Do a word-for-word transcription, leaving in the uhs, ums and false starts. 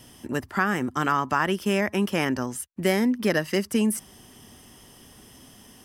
with Prime on all body care and candles. Then get a fifteen